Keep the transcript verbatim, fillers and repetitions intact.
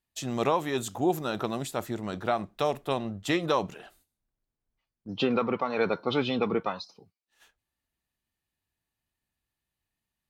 Marcin Mrowiec, główny ekonomista firmy Grant Thornton. Dzień dobry. Dzień dobry panie redaktorze, dzień dobry państwu.